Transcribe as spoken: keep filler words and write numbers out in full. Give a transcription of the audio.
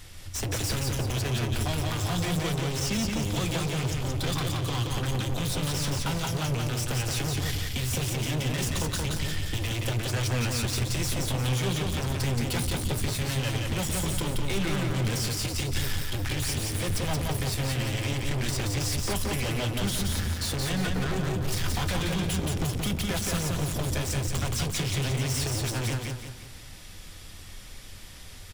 Ces personnes sont obligées de prendre rendez-vous à domicile pour regarder l'interrupteur avec encore un problème de consommation anormale de l'installation. Il s'agit bien d'une escroquerie. Les véritables agents de la société sont en mesure de présenter une carte professionnelle avec leurs photos et le logo de la société. De plus, les vêtements professionnels et les véhicules de service portent également tous ce même logo. En cas de doute, pour toute personne confrontée à cette pratique juridique,